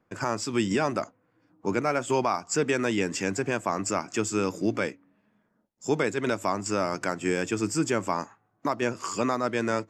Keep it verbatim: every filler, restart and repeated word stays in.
看是不是一样的？我跟大家说吧，这边呢，眼前这片房子啊，就是湖北，湖北这边的房子啊，感觉就是自建房。那边河南那边呢，